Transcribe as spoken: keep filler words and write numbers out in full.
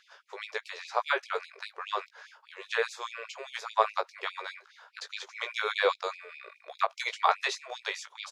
국민들께 이제 사과를 드렸는데, 물론 윤재순 총무비서관 같은 경우는 아직까지 국민들의 어떤 뭐 납득이 좀 안 되시는 부분도 있을 것 같습니다.